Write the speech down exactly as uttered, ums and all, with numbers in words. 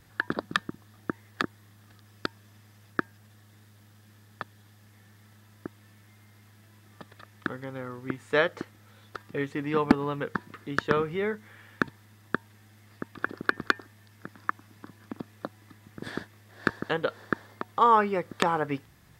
We're gonna reset. There you see the over the limit pre-show here. And oh, you gotta be